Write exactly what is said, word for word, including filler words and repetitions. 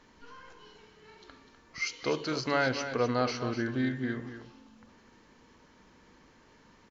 что ты знаешь про нашу религию